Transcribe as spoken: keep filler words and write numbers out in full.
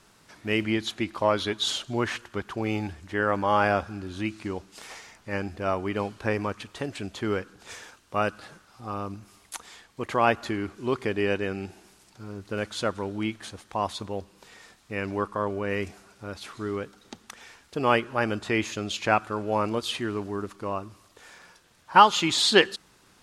Maybe it's because it's smushed between Jeremiah and Ezekiel, and uh, we don't pay much attention to it. But um, we'll try to look at it in uh, the next several weeks, if possible, and work our way uh, through it. Tonight, Lamentations chapter one. Let's hear the word of God. How she sits